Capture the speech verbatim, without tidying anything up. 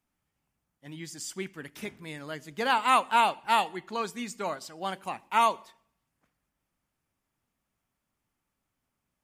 And he used his sweeper to kick me in the legs. He said, get out, out, out, out. We close these doors at one o'clock. Out.